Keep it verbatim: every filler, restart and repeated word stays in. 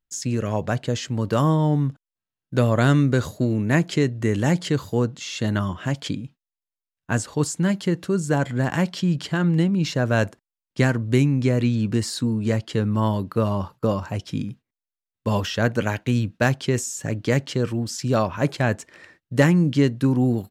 سیرابکش مدام، دارم به خونک دلک خود شناهکی. از حسنک تو ذره‌اکی کم نمی شود، گر بنگری به سویک ما گاه گاهکی. باشد رقیبک سگک روسیاهکت، دنگ دروغ